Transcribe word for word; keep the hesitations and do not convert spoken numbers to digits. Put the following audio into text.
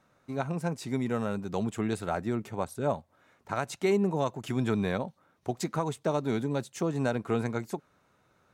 이가 항상 지금 일어나는데 너무 졸려서 라디오를 켜봤어요. 다 같이 깨 있는 것 같고 기분 좋네요. 복직하고 싶다가도 요즘같이 추워진 날은 그런 생각이 쏙